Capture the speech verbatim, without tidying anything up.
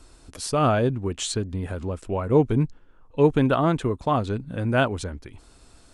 The side, which Sidney had left wide open, opened onto a closet, and that was empty.